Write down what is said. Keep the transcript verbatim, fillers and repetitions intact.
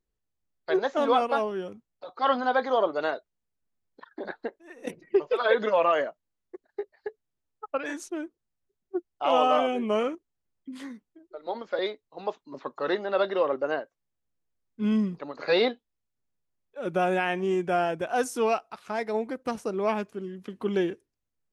فالناس اللي واقفه فكروا ان انا بجري ورا البنات فطلع يجري ورايا. نهار اسود. اه والله. فالمهم فايه هم مفكرين ان انا بجري ورا البنات. امم انت متخيل؟ ده يعني ده ده أسوأ حاجة ممكن تحصل لواحد في ال... في الكلية.